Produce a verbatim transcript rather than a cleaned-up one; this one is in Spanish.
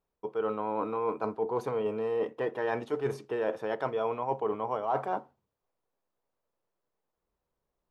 pero no, no, tampoco se me viene, que, que hayan dicho que, que se haya cambiado un ojo por un ojo de vaca.